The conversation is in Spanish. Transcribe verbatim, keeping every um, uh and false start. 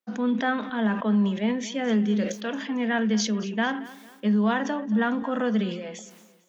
apuntan a la connivencia del director general de Seguridad, Eduardo Blanco Rodríguez.